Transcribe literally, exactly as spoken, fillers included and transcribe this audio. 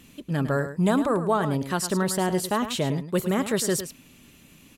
Number number one in customer satisfaction with mattresses